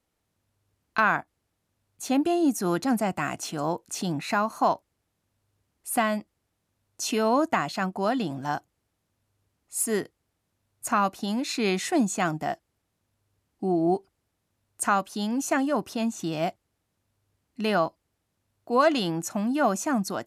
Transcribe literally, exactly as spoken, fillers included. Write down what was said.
二，前边一组正在打球，请稍后。三，球打上果岭了。四，草坪是顺向的。五，草坪向右偏斜。六，果岭从右向左